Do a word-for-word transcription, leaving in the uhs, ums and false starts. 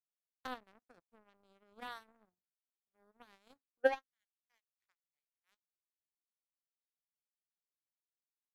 อ่านหนังสือพิมพ์วันนี้หรือยัง รู้ไหม? เรื่องนั้นน่ะค่ะ